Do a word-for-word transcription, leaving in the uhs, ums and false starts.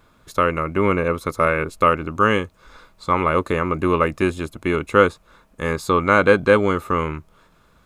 started not doing it ever since I had started the brand. So I'm like, okay, I'm gonna do it like this just to build trust. And so now that that went from